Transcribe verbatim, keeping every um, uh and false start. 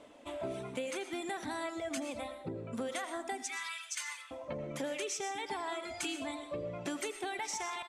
तेरे बिना हाल मेरा बुरा होता जाए जाए, थोड़ी शरारती मैं, तू भी थोड़ा शाय।